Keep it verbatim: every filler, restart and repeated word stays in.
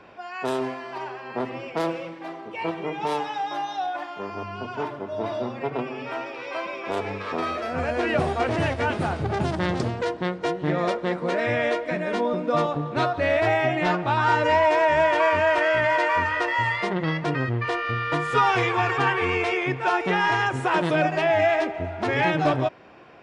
Yo te juré que en el mundo no tenía padre. Soy hermanito, ya esa suerte me tocó.